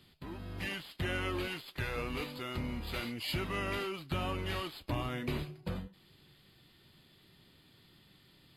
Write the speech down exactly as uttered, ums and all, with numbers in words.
Spooky, scary skeletons and shivers down your spine.